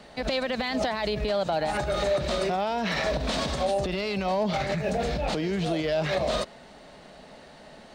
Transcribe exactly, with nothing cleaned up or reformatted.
Your favorite events, or how do you feel about it? Uh, today, no, but usually, yeah.